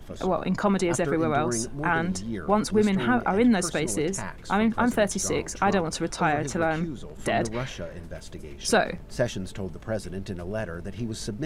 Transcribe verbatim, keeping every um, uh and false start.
well, in comedy as everywhere else. And once women ha are in those spaces, I'm, I'm thirty-six, I don't want to retire until I'm dead. So, Sessions told the president in a letter that he was submitting